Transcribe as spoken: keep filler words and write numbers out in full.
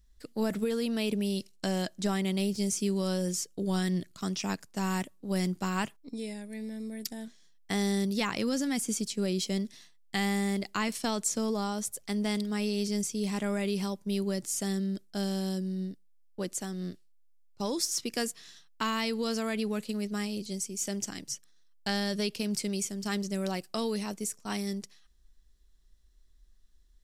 What really made me uh, join an agency was one contract that went bad. Yeah, I remember that. And yeah, it was a messy situation and I felt so lost. And then my agency had already helped me with some um, with some posts because I was already working with my agency sometimes. Uh, they came to me sometimes and they were like, oh, we have this client.